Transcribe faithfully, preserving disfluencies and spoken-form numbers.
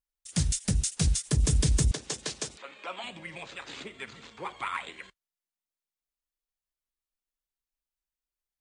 Je me demande où ils vont chercher des histoires pareilles.